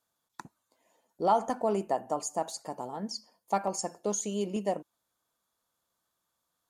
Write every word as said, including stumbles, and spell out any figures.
L'alta qualitat dels taps catalans fa que el sector sigui líder mundial.